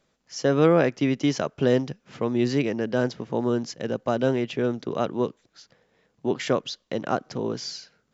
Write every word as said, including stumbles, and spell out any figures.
several activities are planned from music and dance performances at the Padang Atrium to artworks workshops and art tours